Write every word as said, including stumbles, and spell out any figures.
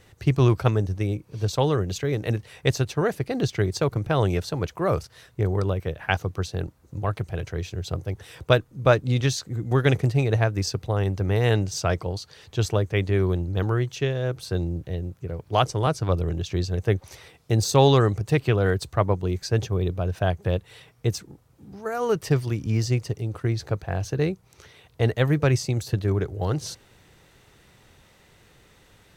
people who come into the, the solar industry, and, and it, it's a terrific industry. It's so compelling. You have so much growth. You know, we're like a half a percent market penetration or something. But but you just we're going to continue to have these supply and demand cycles, just like they do in memory chips and and you know lots and lots of other industries. And I think in solar in particular, it's probably accentuated by the fact that it's relatively easy to increase capacity, and everybody seems to do it at once.